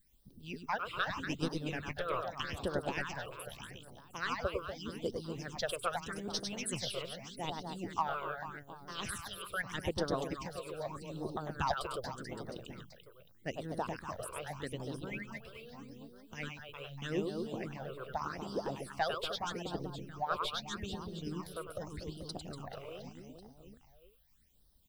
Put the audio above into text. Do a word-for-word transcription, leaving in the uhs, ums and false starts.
You, I'm happy to give you an epidural after a vaginal birth. I believe that you have just gone through a transition, that you are asking for an epidural because you are, you are about to go through it. That you're that close. I've been living with you. I, I know you. I know your body. I felt your body. I've been watching you being moved from O B to O A.